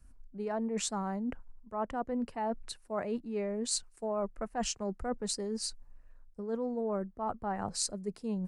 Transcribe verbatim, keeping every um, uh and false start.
the undersigned, brought up and kept for eight years for professional purposes, the little lord bought by us of the king.